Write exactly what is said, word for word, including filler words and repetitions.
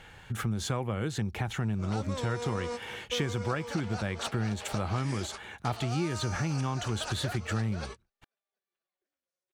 From the Salvos in Katherine in the Northern Territory shares a breakthrough that they experienced for the homeless after years of hanging on to a specific dream.